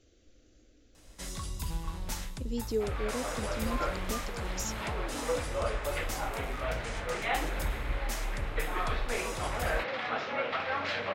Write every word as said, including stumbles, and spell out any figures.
Видеоурок математика пятый класс.